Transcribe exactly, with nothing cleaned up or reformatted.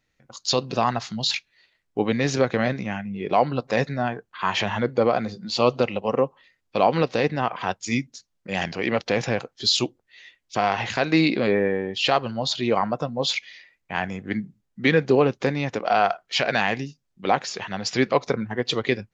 الاقتصاد بتاعنا في مصر. وبالنسبة كمان يعني العملة بتاعتنا عشان هنبدأ بقى نصدر لبره، فالعملة بتاعتنا هتزيد، يعني القيمة بتاعتها في السوق. فهيخلي آه، الشعب المصري وعامة مصر يعني بين بين الدول التانية تبقى شأن عالي. بالعكس احنا هنستفيد أكتر من حاجات شبه كده.